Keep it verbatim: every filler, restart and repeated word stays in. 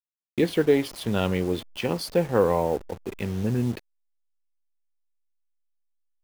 Yesterday's tsunami was just a herald of the imminent